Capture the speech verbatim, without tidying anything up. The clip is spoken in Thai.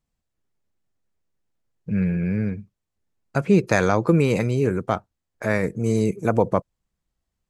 อืมอ่ะพี่แต่เราก็มีอันนี้อยู่หรือเปล่าเออมีระบบแบบ